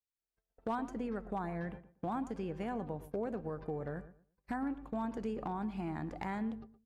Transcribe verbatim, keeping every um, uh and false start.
Quantity required, quantity available for the work order, current quantity on hand, and